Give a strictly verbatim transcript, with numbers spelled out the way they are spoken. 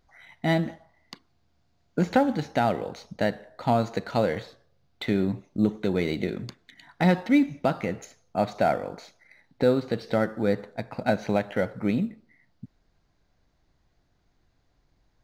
And let's start with the style rules that cause the colors to look the way they do. I have three buckets of style rules. Those that start with a, a selector of green,